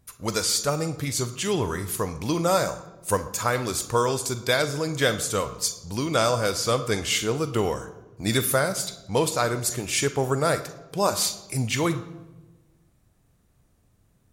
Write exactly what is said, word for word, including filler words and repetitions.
with a stunning piece of jewelry from Blue Nile. From timeless pearls to dazzling gemstones, Blue Nile has something she'll adore. Need it fast? Most items can ship overnight. Plus, enjoy